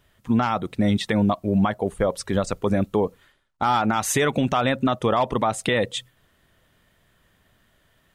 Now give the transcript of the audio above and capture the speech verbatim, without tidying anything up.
pro nado, que nem a gente tem o, o Michael Phelps, que já se aposentou. Ah, nasceram com um talento natural pro basquete.